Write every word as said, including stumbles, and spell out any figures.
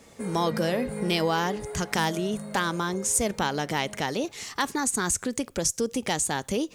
मगर, नेवार, थकाली, तामाङ, शेर्पा लगायतकाले आफ्ना सांस्कृतिक प्रस्तुतिका साथै